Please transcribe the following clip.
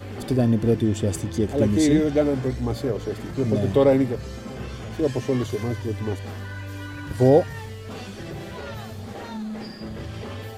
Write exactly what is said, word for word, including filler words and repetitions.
Αυτή ήταν η πρώτη ουσιαστική εκτίμηση. Αλλά και δεν κάναμε προετοιμασία ουσιαστική. Οπότε ναι. τώρα είναι και όπως όλες οι ομάδες προετοιμάστηκαν. Εγώ